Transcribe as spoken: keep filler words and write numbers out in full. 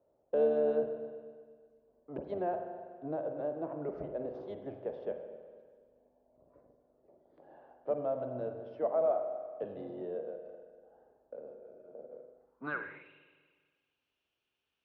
أه بدينا نعمل في أن السيد الكشاف. فما من الشعراء اللي أه